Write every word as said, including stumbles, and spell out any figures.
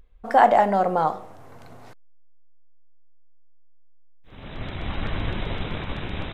keadaan normal.